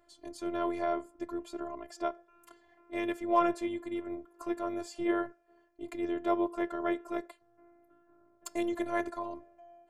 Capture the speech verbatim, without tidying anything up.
And so now we have the groups that are all mixed up. And if you wanted to, you could even click on this here. You could either double click or right click, and you can hide the column.